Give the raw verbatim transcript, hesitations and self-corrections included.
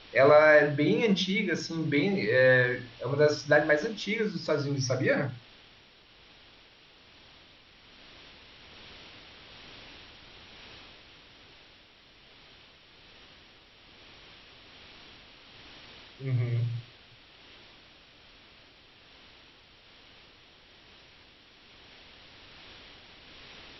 Ela é bem antiga, assim, bem, é, é uma das cidades mais antigas dos Estados Unidos, sabia? Uhum.